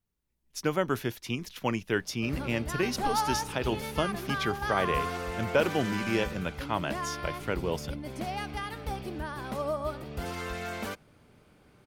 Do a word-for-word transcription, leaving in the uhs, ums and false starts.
It's November fifteenth, twenty thirteen, and today's post is titled Fun Feature Friday, Embeddable Media in the Comments by Fred Wilson.